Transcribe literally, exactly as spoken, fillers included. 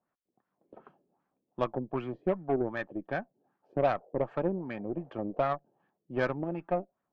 La composició volumètrica serà preferentment horitzontal i harmònica